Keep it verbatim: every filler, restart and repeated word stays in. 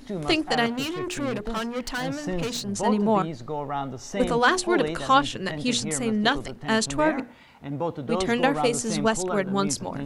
think that I need intrude upon your time and, and patience anymore, with the last word of caution that he should say nothing as to our... We turned our faces westward once more.